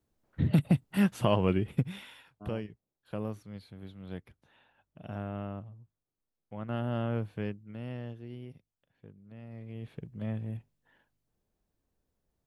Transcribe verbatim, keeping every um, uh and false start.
صعبة دي. اه. طيب خلاص مش مفيش مشاكل. آه وانا في دماغي في دماغي في دماغي